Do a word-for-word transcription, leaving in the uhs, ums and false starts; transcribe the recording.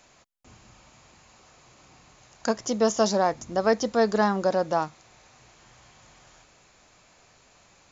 как тебя сожрать давайте поиграем в города